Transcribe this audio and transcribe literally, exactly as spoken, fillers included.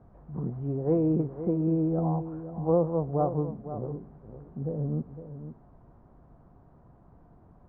Vous irez essayer en voir